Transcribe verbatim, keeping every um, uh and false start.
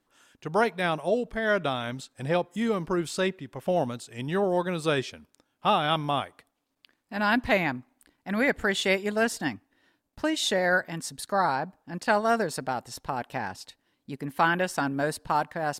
to break down old paradigms and help you improve safety performance in your organization. Hi, I'm Mike. And I'm Pam, and we appreciate you listening. Please share and subscribe and tell others about this podcast. You can find us on most podcast